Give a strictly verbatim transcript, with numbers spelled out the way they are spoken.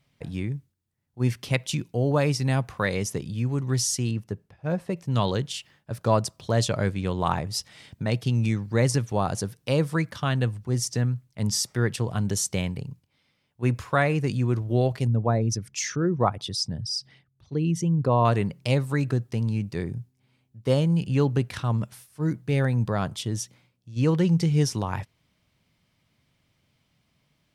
you. We've kept you always in our prayers that you would receive the perfect knowledge of God's pleasure over your lives, making you reservoirs of every kind of wisdom and spiritual understanding. We pray that you would walk in the ways of true righteousness, pleasing God in every good thing you do. Then you'll become fruit-bearing branches, yielding to His life.